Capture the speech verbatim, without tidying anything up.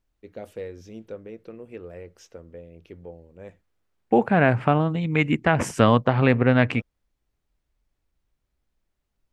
De cafezinho também, tô no relax também, que bom, né? Pô, cara, falando em meditação, eu tava lembrando aqui